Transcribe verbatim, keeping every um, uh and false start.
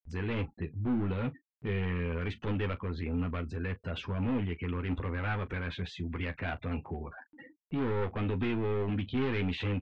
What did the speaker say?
barzellette. Bull eh, rispondeva così, una barzelletta a sua moglie che lo rimproverava per essersi ubriacato ancora. Io quando bevo un bicchiere mi sento